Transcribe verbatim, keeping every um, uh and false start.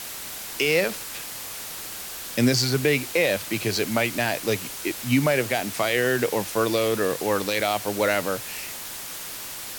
if, and this is a big if, because it might not, like, it, you might have gotten fired or furloughed or, or laid off or whatever.